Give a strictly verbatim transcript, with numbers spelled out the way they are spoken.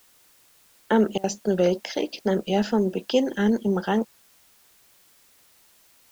Am Ersten Weltkrieg nahm er von Beginn an im Rang